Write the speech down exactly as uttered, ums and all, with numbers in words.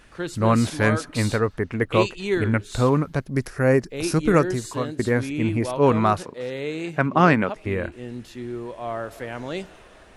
Nonsense, interrupted Lecoq in a tone that betrayed superlative confidence in his own muscles. Am I not here? Into our family.